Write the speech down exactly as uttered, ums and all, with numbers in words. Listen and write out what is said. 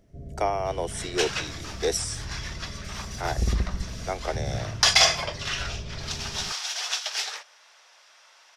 かの水曜日です。はい。なんかね、